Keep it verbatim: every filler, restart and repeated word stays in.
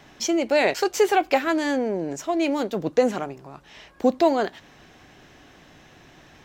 신입을 수치스럽게 하는 선임은 좀 못된 사람인 거야. 보통은